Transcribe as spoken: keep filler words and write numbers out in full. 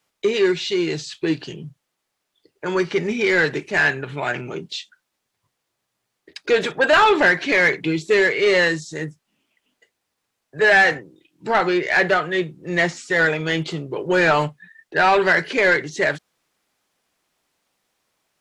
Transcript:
he or she is speaking, and we can hear the kind of language. Because with all of our characters, there is that I probably I don't need necessarily mention, but well, that all of our characters have